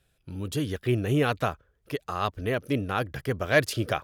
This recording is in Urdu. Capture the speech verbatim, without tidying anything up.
مجھے یقین نہیں آتا کہ آپ نے اپنی ناک ڈھکے بغیر چھینکا۔